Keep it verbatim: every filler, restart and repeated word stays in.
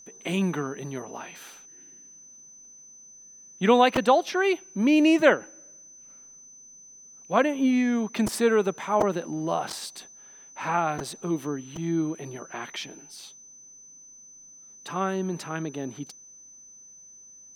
the anger in your life. You don't like adultery? Me neither. Why don't you consider the power that lust has over you and your actions? Time and time again, he